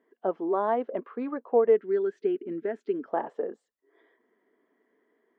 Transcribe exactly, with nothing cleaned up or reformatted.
of live and pre-recorded real estate investing classes.